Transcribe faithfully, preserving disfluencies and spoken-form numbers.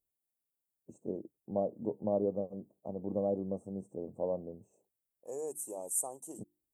İşte Ma- Mario'dan hani buradan ayrılmasını isterim falan demiş. Evet ya sanki